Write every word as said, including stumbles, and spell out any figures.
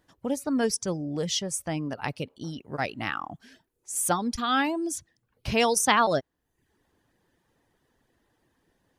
What is the most delicious thing that I could eat right now? Sometimes kale salad.